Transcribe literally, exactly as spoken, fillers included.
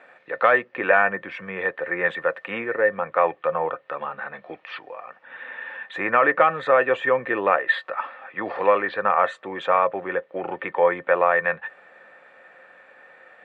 ja kaikki läänitysmiehet riensivät kiireimmän kautta noudattamaan hänen kutsuaan. Siinä oli kansaa jos jonkinlaista. Juhlallisena astui saapuville Kurki Koipelainen,